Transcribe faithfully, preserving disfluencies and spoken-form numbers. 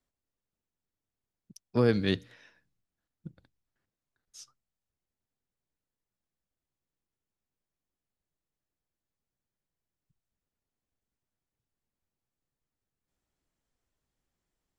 Ouais, mais